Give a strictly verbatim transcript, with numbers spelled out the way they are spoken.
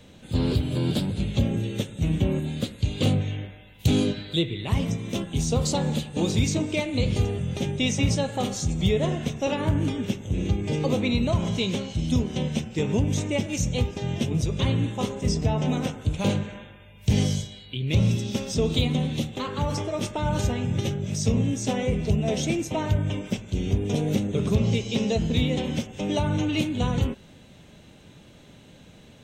Liebe Leid, ich sag's euch, was ich so gern möcht, das ist ja fast wieder dran. Aber wenn ich nachdenk, du, der Wunsch, der ist echt und so einfach, das glaubt man kann. Ich möcht so gern ein Austragsbauer sein, gesund sein und ein schönes Wein. Da kommt ich in der Früh lang, lang, lang.